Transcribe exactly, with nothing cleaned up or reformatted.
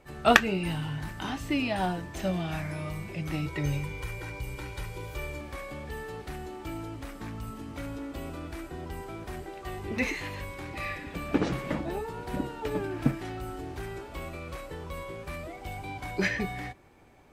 Okay, y'all. I'll see y'all tomorrow in day three.